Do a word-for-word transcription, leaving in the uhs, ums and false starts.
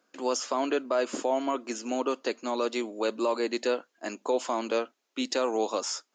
It was founded by former Gizmodo technology weblog editor and co-founder Peter Rojas.